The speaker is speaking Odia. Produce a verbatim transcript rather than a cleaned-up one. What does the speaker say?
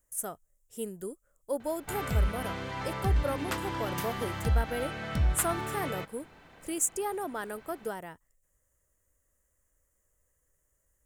ସ ହିନ୍ଦୁ ଓ ବୌଦ୍ଧ ଧର୍ମର ଏକ ପ୍ରମୁଖ ପର୍ବ ହୋଇଥିବା ବେଳେ ସଂଖ୍ୟାଲଘୁ ଖ୍ରୀଷ୍ଟିଆନମାନଙ୍କ ଦ୍ୱାରା